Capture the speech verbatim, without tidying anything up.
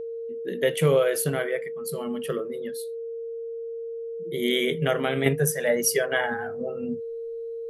De de hecho, es una bebida que consumen mucho los niños y normalmente se le adiciona un,